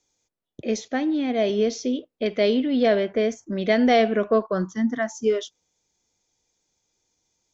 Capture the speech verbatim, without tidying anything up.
Espainiara ihesi eta hiru hilabetez Miranda Ebroko kontzentrazio-esparruan bizi izan zen.